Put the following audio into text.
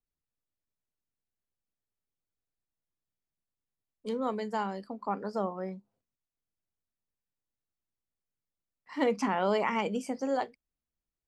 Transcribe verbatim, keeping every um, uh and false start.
Đúng rồi, bây giờ thì không còn nữa rồi. Trời ơi, ai đi xem rất là